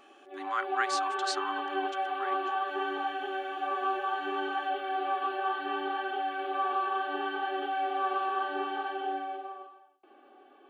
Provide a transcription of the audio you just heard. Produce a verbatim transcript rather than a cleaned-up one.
They might race off to some other part of the range.